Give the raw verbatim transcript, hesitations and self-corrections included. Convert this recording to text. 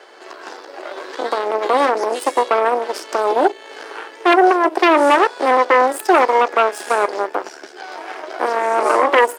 നമ്മുടെ കമൻസൊക്കെ കാണാൻ ഇഷ്ടമായി. അത് മാത്രമല്ല നല്ല ടേസ്റ്റ് ആയിട്ടുള്ള പ്രോസസ്സായിരുന്നു കേട്ടോ. നല്ല ടേസ്റ്റ്